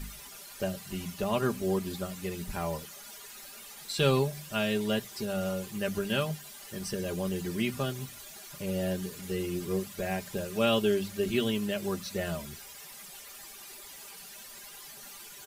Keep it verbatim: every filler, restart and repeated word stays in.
that the daughter board is not getting power. So I let uh, Nebra know and said I wanted a refund, and they wrote back that, well, there's the helium network's down.